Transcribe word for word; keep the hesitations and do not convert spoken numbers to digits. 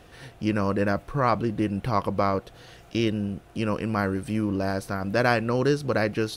you know, that I probably didn't talk about in, you know, in my review last time that I noticed, but I just